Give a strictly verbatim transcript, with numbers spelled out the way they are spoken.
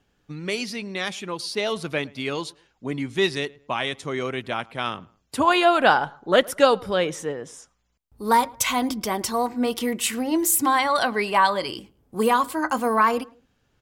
Amazing national sales event deals when you visit buy a toyota dot com. Toyota, let's go places. Let Tend Dental make your dream smile a reality. We offer a variety